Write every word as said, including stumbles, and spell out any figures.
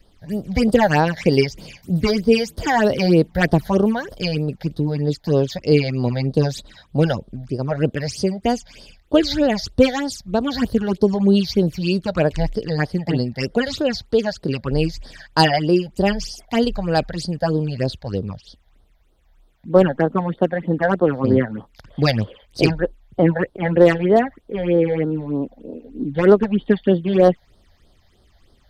De entrada, Ángeles, desde esta eh, plataforma eh, que tú en estos eh, momentos, bueno, digamos, representas, ¿cuáles son las pegas? Vamos a hacerlo todo muy sencillito para que la gente lo entienda. ¿Cuáles son las pegas que le ponéis a la ley trans tal y como la ha presentado Unidas Podemos? Bueno, tal como está presentada por el gobierno. Bueno, sí. En, en, en realidad, eh, yo lo que he visto estos días